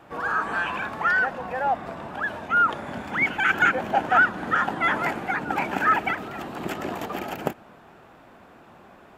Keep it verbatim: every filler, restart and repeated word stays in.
Get up.